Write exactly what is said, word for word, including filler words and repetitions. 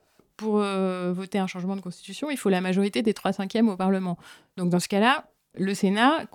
pour euh, voter un changement de constitution, il faut la majorité des trois cinquièmes au Parlement. Donc dans ce cas-là, le Sénat